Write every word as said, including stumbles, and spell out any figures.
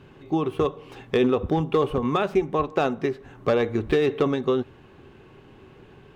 curso en los puntos más importantes para que ustedes tomen conciencia.